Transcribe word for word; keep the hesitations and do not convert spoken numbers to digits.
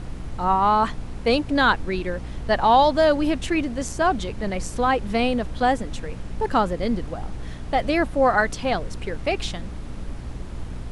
Ah, think not, reader, that although we have treated this subject in a slight vein of pleasantry, because it ended well, that therefore our tale is pure fiction.